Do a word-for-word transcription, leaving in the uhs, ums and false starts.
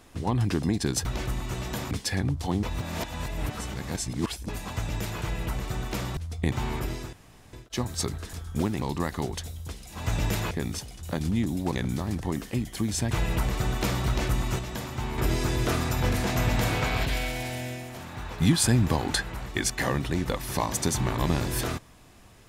one hundred meters, ten point in Johnson, winning old record. A new one in nine point eight three seconds. Usain Bolt is currently the fastest man on earth.